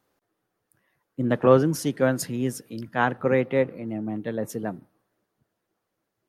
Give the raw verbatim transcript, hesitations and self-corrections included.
In the closing sequence he is incarcerated in a mental asylum.